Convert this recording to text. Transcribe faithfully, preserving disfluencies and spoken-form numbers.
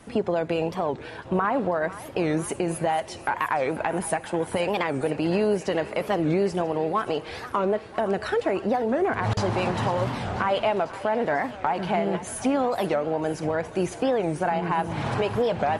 People are being told, my worth is is that I, I'm a sexual thing and I'm going to be used, and if, if I'm used, no one will want me. On the, on the contrary, young men are actually being told, I am a predator. I can mm-hmm. steal a young woman's worth. These feelings that I have make me a bad